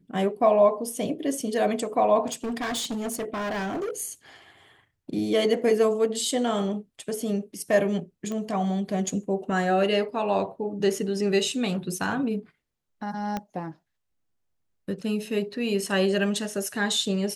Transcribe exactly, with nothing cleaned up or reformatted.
Aí eu coloco sempre assim, geralmente eu coloco tipo em caixinhas separadas e aí depois eu vou destinando. Tipo assim, espero um- juntar um montante um pouco maior e aí eu coloco desse dos investimentos, sabe? Ah, tá. Eu tenho feito isso. Aí geralmente essas caixinhas